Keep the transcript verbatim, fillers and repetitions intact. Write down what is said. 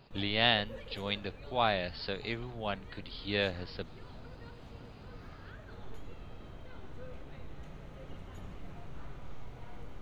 Leanne joined the choir so everyone could hear her sub